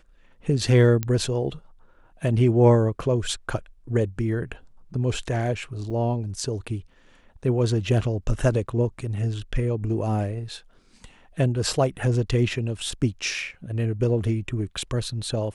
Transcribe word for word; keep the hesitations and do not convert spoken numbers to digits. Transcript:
His hair bristled, and he wore a close-cut red beard. The moustache was long and silky. There was a gentle, pathetic look in his pale blue eyes, and a slight hesitation of speech, an inability to express himself